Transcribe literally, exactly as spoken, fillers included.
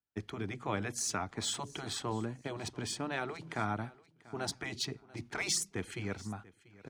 Letture di Coelet sa che sotto il sole è un'espressione a lui cara, una specie di triste firma,